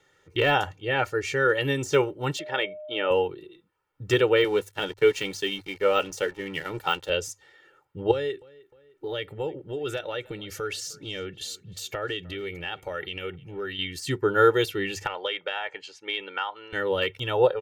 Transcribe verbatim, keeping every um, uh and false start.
Yeah, yeah, for sure. And then so once you kind of, you know, did away with kind of the coaching so you could go out and start doing your own contests, what like what what was that like when you first, you know, just started doing that part? You know, were you super nervous? Were you just kind of laid back? It's just me in the mountain, or like, you know, what